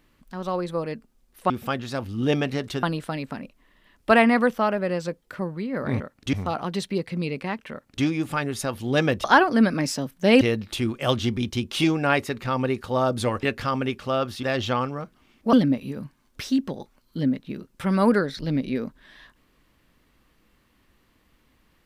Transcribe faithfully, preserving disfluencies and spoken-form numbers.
I was always voted funny. You find yourself limited to funny, funny, funny. But I never thought of it as a career writer. Mm. I thought, I'll just be a comedic actor. Do you find yourself limited? I don't limit myself. They did to L G B T Q nights at comedy clubs or did comedy clubs, that genre? Well, limit you. People limit you. Promoters limit you.